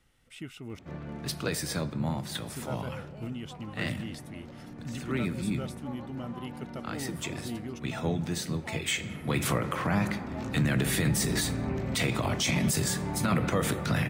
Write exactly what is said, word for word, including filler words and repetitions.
This place has held them off so far, and with three of you, I suggest we hold this location, wait for a crack in their defenses, take our chances. It's not a perfect plan,